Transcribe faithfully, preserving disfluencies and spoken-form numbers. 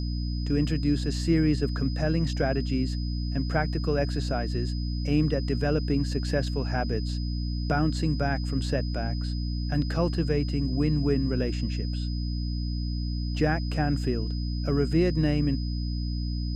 to introduce a series of compelling strategies and practical exercises aimed at developing successful habits, bouncing back from setbacks, and cultivating win-win relationships. Jack Canfield, a revered name in